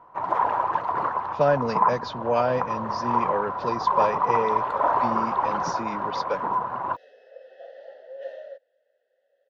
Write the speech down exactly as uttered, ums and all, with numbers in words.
Finally, x, y, and z are replaced by a, b, and c respectively.